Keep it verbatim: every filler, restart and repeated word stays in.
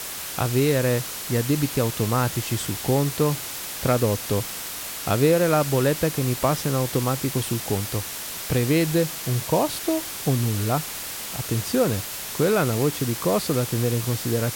avere gli addebiti automatici sul conto, tradotto, avere la bolletta che mi passa in automatico sul conto, prevede un costo o nulla? Attenzione, quella è una voce di costo da tenere in considerazione.